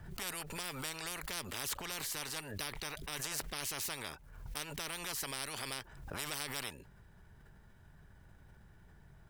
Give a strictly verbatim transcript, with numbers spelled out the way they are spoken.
रूपमा बेंगलोरका vascular surgeon doctor Aziz पासासँग अन्तरङ्ग समारोहमा विवाह गरिन्।